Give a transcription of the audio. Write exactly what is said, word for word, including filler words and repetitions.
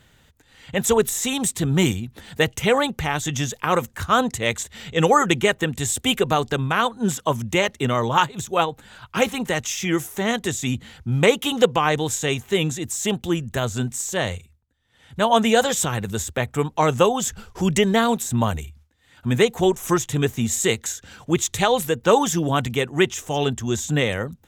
And so it seems to me that tearing passages out of context in order to get them to speak about the mountains of debt in our lives, well, I think that's sheer fantasy, making the Bible say things it simply doesn't say. Now, on the other side of the spectrum are those who denounce money. I mean, they quote First Timothy six, which tells that those who want to get rich fall into a snare,